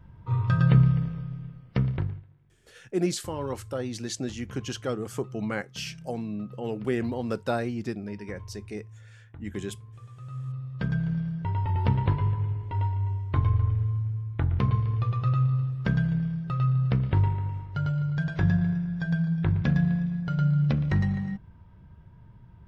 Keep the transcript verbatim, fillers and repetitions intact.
In these far-off days, listeners, you could just go to a football match on, on a whim on the day. You didn't need to get a ticket. You could just...